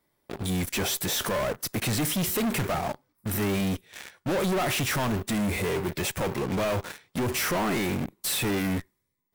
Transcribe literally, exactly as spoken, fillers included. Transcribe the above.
you've just described. Because if you think about the, what are you actually trying to do here with this problem? Well, you're trying to